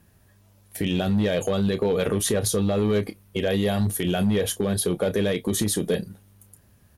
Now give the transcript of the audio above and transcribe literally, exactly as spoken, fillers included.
Finlandia hegoaldeko errusiar soldaduek irailean Finlandia eskuan zeukatela ikusi zuten.